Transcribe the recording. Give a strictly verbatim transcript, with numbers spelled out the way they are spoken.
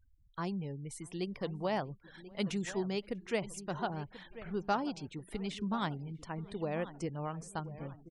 I know Missus Lincoln well, and you shall make a dress for her, provided you finish mine in time to wear at dinner on Sunday.